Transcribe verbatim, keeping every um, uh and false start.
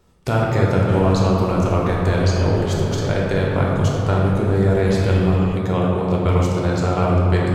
Tärkeää, että me ollaan saatu näitä rakenteellisia uudistuksia eteenpäin, koska tämä nykyinen järjestelmä, mikä oli muuta perustelee sairaanhoitopiirin